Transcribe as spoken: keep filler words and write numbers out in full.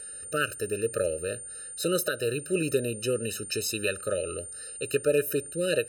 Parte delle prove sono state ripulite nei giorni successivi al crollo e che per effettuare